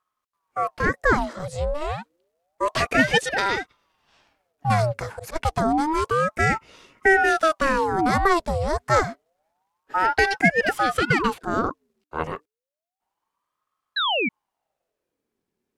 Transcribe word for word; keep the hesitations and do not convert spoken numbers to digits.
歌会始め？歌会始め？なんかふざけたお名前というか、おめでたいお名前というか、本当にカビル先生なんですか？あら。